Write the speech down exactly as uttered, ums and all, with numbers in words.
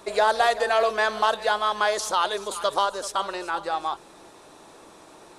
या अल्लाह दे नालों मैं मर जावां, मैं इस साले मुस्तफा दे सामने ना जावां।